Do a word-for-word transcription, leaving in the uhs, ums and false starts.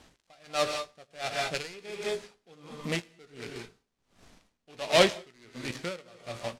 bei einer, der redet und mich berührt. Oder euch berührt und ich höre was davon.